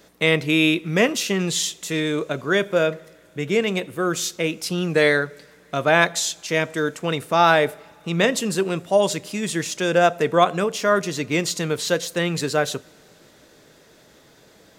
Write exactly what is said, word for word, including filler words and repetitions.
And he mentions to Agrippa, beginning at verse eighteen there of Acts chapter twenty-five, he mentions that when Paul's accusers stood up, they brought no charges against him of such things as I suppose